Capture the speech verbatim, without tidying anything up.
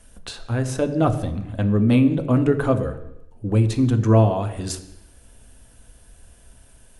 I said nothing and remained under cover, waiting to draw his